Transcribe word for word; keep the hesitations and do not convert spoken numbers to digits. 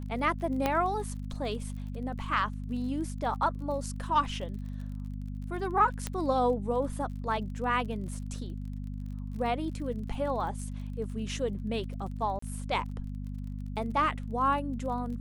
and at the narrowest place in the path we used the utmost caution, for the rocks below rose up like dragons' teeth, ready to impale us if we should make a false step, and that wine-drawn